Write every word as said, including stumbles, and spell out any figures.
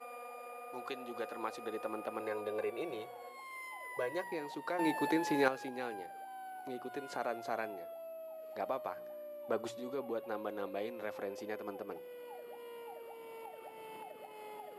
mungkin juga termasuk dari teman-teman yang dengerin ini, banyak yang suka ngikutin sinyal-sinyalnya, ngikutin saran-sarannya. Gak apa-apa, bagus juga buat nambah-nambahin referensinya teman-teman.